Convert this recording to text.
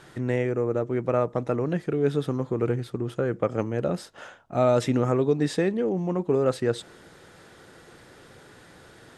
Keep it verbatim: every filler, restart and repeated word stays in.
negro, ¿verdad? Porque para pantalones creo que esos son los colores que suelo usar y para remeras. Ah, si no es algo con diseño, un monocolor así azul.